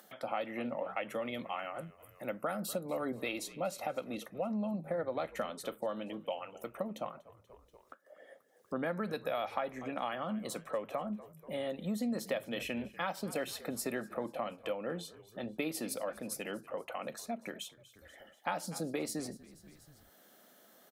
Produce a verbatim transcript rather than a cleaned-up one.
octahydrogen or hydronium ion, and a Brown-Sedlari base must have at least one lone pair of electrons to form a new bond with a proton. Remember that the hydrogen ion is a proton, and using this definition, acids are considered proton donors, and bases are considered proton acceptors. Acids and bases